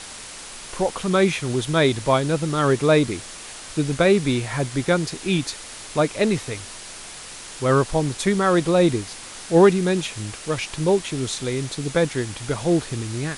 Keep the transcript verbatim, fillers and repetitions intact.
Proclamation was made by another married lady that the baby had begun to eat like anything, whereupon the two married ladies already mentioned rushed tumultuously into the bedroom to behold him in the act.